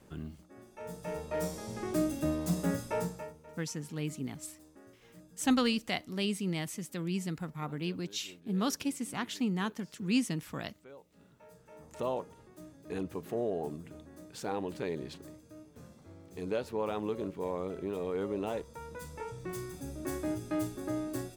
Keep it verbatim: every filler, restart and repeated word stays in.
Versus laziness. Some believe that laziness is the reason for poverty, which in most cases is actually not the reason for it. Thought and performed simultaneously. And that's what I'm looking for, you know, every night.